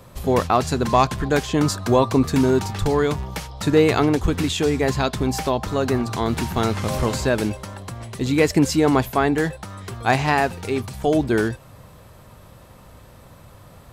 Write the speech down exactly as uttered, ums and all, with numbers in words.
For Outside the Box Productions, welcome to another tutorial. Today I'm going to quickly show you guys how to install plugins onto Final Cut Pro seven. As you guys can see on my Finder, I have a folder